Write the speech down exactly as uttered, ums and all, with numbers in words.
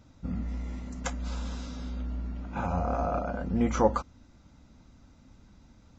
uh, neutral